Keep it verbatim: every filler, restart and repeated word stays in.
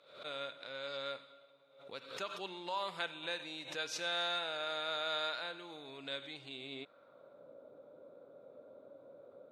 واتقوا الله الذي تساءلون به